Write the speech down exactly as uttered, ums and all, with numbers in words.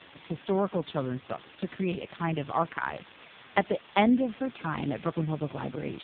historical children's books to create a kind of archive. At the end of her time at Brooklyn Public Library,